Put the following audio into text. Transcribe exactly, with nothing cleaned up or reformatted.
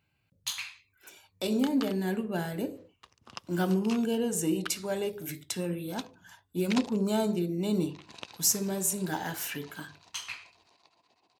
Ennyanja Nalubaale nga mu Lungereza eyitibwa Lake Victoria y'emu ku nnyanja ennene ku Ssemazinga Africa.